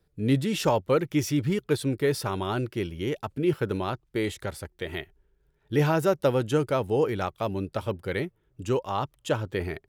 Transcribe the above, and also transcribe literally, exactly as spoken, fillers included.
نجی شاپر کسی بھی قسم کے سامان کے لیے اپنی خدمات پیش کر سکتے ہیں، لہذا توجہ کا وہ علاقہ منتخب کریں جو آپ چاہتے ہیں۔